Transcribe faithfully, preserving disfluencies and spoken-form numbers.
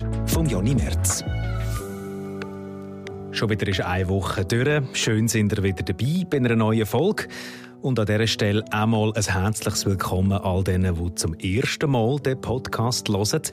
von Joni Merz. Schon wieder ist eine Woche durch. Schön sind ihr wieder dabei bei einer neuen Folge. Und an dieser Stelle einmal ein herzliches Willkommen all denen, die zum ersten Mal den Podcast hören.